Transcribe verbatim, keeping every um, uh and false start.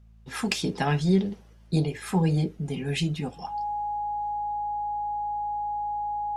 Fouquier-Tinville, il est fourrier des logis du roi.